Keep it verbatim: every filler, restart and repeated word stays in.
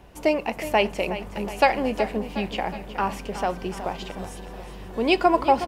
Interesting, exciting, and certainly different future, ask yourself these questions. When you come across